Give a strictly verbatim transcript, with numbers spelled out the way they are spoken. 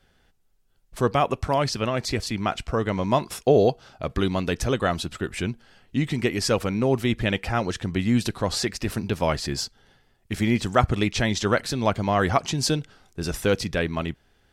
For about the price of an I T F C match program a month or a Blue Monday Telegram subscription, you can get yourself a NordVPN account which can be used across six different devices. If you need to rapidly change direction like Amari Hutchinson, there's a thirty-day money.